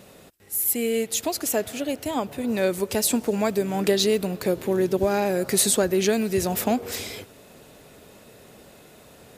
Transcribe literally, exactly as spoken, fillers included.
C'est, je pense que ça a toujours été un peu une vocation pour moi de m'engager donc, pour le droit, que ce soit des jeunes ou des enfants.